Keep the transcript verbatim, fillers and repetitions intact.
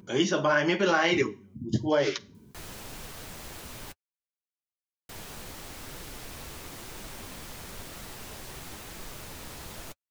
เฮ้ยสบายไม่เป็นไรเดี๋ยวกูช่วย